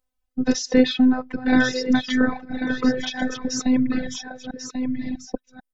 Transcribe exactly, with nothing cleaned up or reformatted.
The station of the Paris Metro is the same name as the same name.